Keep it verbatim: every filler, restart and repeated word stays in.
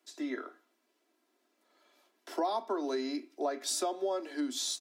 steer. Properly, like someone who's